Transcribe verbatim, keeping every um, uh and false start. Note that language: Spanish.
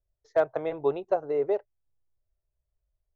sean también bonitas de ver.